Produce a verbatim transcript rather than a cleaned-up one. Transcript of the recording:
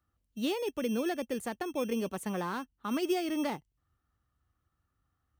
ஏன் இப்படி நூலகத்தில் சத்தம் போடுறீங்க பசங்களா? அமைதியா இருங்க.